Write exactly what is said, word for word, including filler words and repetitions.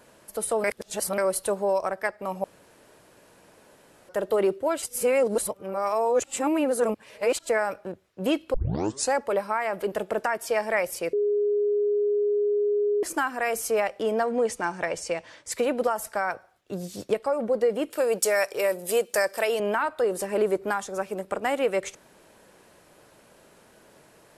стосовно ось цього ракетного території Польщі, що ми візуємо, що відповідь це полягає в інтерпретації агресії. Навмисна агресія і навмисна агресія. Скажіть, будь ласка, якою буде відповідь від країн НАТО і взагалі від наших західних партнерів, якщо